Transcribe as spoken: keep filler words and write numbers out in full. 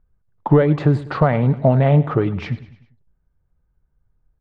Greatest train on Anchorage.